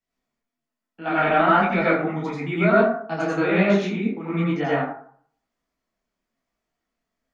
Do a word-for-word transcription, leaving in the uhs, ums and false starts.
La gramàtica compositiva esdevé així un mitjà.